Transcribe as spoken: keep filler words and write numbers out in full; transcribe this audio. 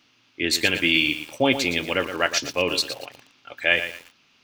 is going to be pointing in whatever direction the boat is going, okay?